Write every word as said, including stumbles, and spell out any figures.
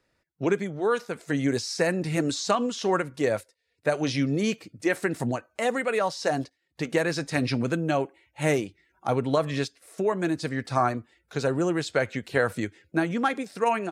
Would it be worth it for you to send him some sort of gift that was unique, different from what everybody else sent, to get his attention with a note? Hey, I would love to just four minutes of your time because I really respect you, care for you. Now, you might be throwing